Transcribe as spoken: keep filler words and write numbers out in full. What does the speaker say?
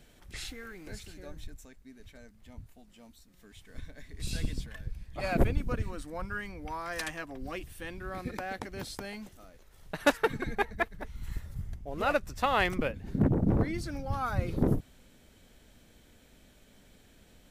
Sharing Especially dumb shits like me that try to jump full jumps in the first try, second try. Yeah, if anybody was wondering why I have a white fender on the back of this thing. Hi. Well, not at the time, but... The reason why